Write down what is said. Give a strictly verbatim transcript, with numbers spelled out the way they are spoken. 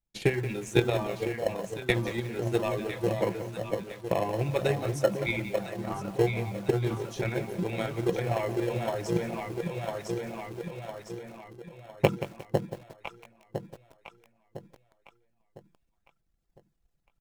شايف منزلها على ام جي، منزلها على الاربع، فهم دايما سابقين، دايما عندهم كل الاوبشنات اللي هم يعملوا اي عربيه هم عايزينها، عربيه هم عايزينها، عربيه هم عايزينها، عربيه هم عايزينها.